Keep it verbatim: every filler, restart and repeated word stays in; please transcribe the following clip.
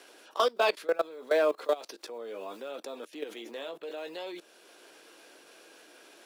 I'm back for another Railcraft tutorial. I know I've done a few of these now, but I know